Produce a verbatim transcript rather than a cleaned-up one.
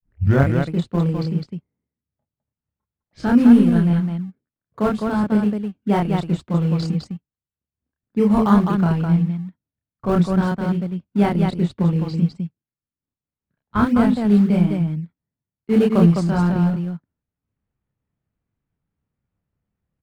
Järjestyspoliisi. Sami Niiranen. Konstaapeli, järjestyspoliisi. Juho Antikainen. Konstaapeli, järjestyspoliisi. Anders Lindén. Ylikomissaario.